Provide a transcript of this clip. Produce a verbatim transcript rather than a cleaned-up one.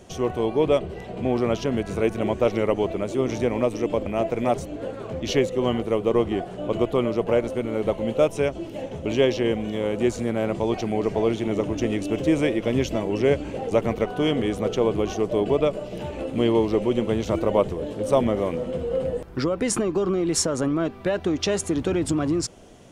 четвёртого года мы уже начнем эти строительно-монтажные работы. На сегодняшний день у нас уже на тринадцать и шесть километров дороги подготовлена уже проектно-сметная документация. В ближайшие десять дней, наверное, получим мы уже положительное заключение экспертизы и, конечно, уже законтрактуем. И с начала две тысячи двадцать четвёртого года мы его уже будем, конечно, отрабатывать. Это самое главное. Живописные горные леса занимают пятую часть территории Цумадинска.